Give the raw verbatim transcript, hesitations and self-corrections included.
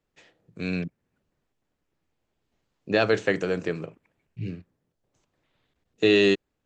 Mm, ya, perfecto, te entiendo. Mm.